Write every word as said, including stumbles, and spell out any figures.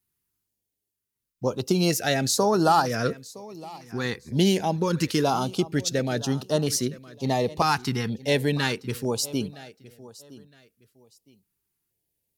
But the thing is, I am so loyal, so loyal where me and Bounty Killer and Keep Rich them I drink Hennessy in I party them every night before Sting.